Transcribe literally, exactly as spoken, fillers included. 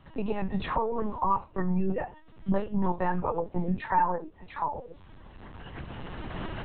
began patrolling off Bermuda late November with the Neutrality Patrols.